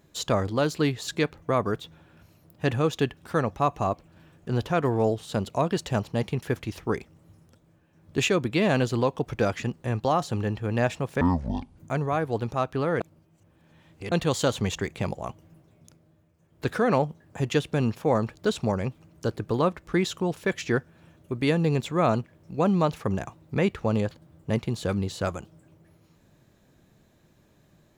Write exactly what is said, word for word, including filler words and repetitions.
star Leslie Skip Roberts, had hosted Colonel Pop Pop in the title role since August tenth, nineteen fifty-three. The show began as a local production and blossomed into a national favorite, unrivaled in popularity, until Sesame Street came along. The Colonel had just been informed this morning that the beloved preschool fixture would be ending its run one month from now, May twentieth, nineteen seventy-seven.